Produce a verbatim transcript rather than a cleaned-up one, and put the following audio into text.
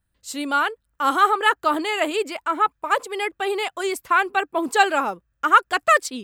श्रीमान, अहाँ हमरा कहने रही जे अहाँ पाँच मिनट पहिने ओहि स्थान पर पहुँचल रहब। अहाँ कतऽ छी?